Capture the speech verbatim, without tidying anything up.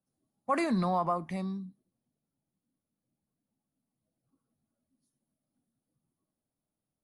What do you know about him?